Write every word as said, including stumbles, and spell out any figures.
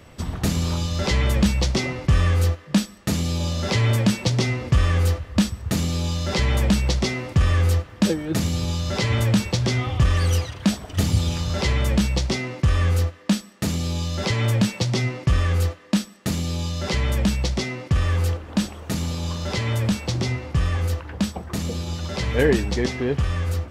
There he is. There he is, a good fish.